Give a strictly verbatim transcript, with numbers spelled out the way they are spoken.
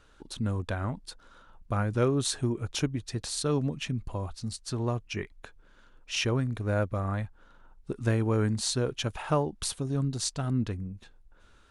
no doubt, by those who attributed so much importance to logic, showing thereby that they were in search of helps for the understanding.